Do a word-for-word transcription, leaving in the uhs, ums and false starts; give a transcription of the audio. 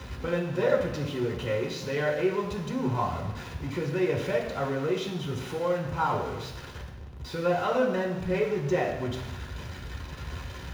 But in their particular case, they are able to do harm because they affect our relations with foreign powers, so that other men pay the debt which